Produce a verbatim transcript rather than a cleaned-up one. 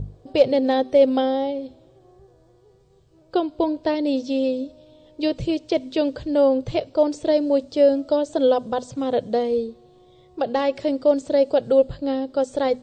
ពាក្យអ្នកណាទេម៉ែកំពុងតែនិយាយយោធាចិត្តយងក្នុងធាក់កូនស្រីមួយជើងក៏សន្លប់បាត់ស្មារតីម្ដាយឃើញកូនស្រីគាត់ដួលផ្ងាក៏ស្រែក